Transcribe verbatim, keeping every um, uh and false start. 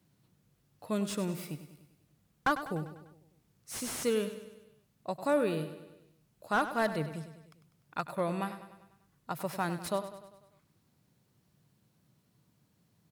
Konchomfi, Ako, Sisire, Okore, Kwakwa Debi, Akroma, Afafanto.